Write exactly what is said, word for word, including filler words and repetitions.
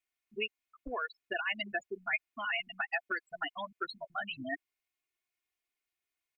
week course that I'm investing my time and my efforts and my own personal money in,